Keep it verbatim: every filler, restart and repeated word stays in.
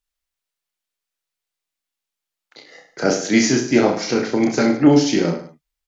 Castries ist die Hauptstadt von Saint Lucia.